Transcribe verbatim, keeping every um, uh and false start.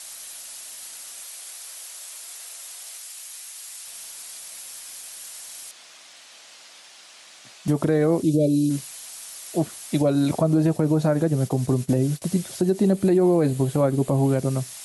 Yo creo, igual, uf, igual cuando ese juego salga, yo me compro un Play. ¿Usted ti- usted ya tiene Play o Xbox o algo para jugar o no?